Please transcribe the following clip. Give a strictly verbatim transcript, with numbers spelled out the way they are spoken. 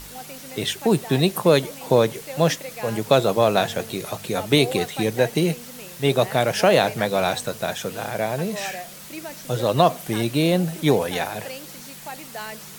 És úgy tűnik, hogy, hogy most mondjuk az a vallás, aki, aki a békét hirdeti, még akár a saját megaláztatásod árán is, az a nap végén jól jár.